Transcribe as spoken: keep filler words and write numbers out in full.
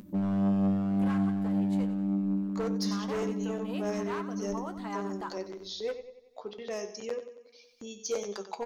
radiyo nk'aya ngaramuye kuri radiyo yigenga ko